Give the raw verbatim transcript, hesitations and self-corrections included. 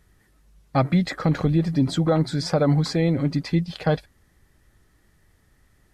Abid kontrollierte den Zugang zu Saddam Hussein und die Tätigkeit